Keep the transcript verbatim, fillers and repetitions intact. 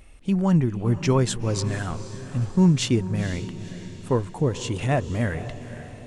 He wondered where Joyce was now, and whom she had married, for of course she had married.